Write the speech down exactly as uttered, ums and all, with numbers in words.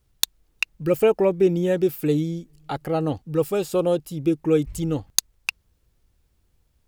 Blɔfɛ klɔ benia be flɛi akra nɔ. Blɔfɛ sɔnɔ ti be klɔi ti nɔ.